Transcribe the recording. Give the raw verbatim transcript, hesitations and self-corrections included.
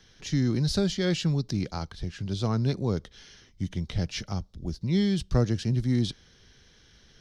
To, in association with the Architecture and Design Network, you can catch up with news, projects, interviews,